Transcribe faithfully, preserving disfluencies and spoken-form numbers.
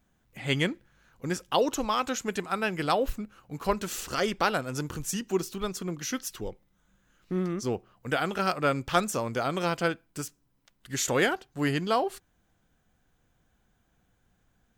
hängen und ist automatisch mit dem anderen gelaufen und konnte frei ballern. Also im Prinzip wurdest du dann zu einem Geschützturm. Mhm. So, und der andere hat, oder ein Panzer, und der andere hat halt das gesteuert, wo ihr hinlauft.